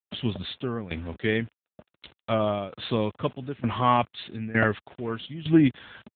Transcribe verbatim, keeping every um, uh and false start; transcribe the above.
This was the Sterling, okay? Uh, so a couple different hops in there, of course. Usually